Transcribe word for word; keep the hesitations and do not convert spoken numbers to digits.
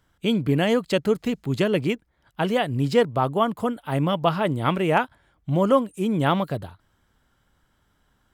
ᱤᱧ ᱵᱤᱱᱟᱭᱚᱠ ᱪᱚᱛᱩᱨᱛᱷᱤ ᱯᱩᱡᱟᱹ ᱞᱟᱹᱜᱤᱫ ᱟᱞᱮᱭᱟᱜ ᱱᱤᱡᱮᱨ ᱵᱟᱜᱣᱟᱱ ᱠᱷᱚᱱ ᱟᱭᱢᱟ ᱵᱟᱦᱟ ᱧᱟᱢ ᱨᱮᱭᱟᱜ ᱢᱚᱞᱚᱝ ᱤᱧ ᱧᱟᱢ ᱟᱠᱟᱫᱟ ᱾